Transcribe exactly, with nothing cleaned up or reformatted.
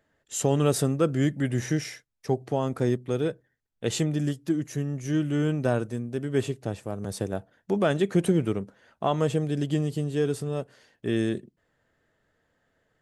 Sonrasında büyük bir düşüş, çok puan kayıpları. E şimdi ligde üçüncülüğün derdinde bir Beşiktaş var mesela. Bu bence kötü bir durum. Ama şimdi ligin ikinci yarısına e,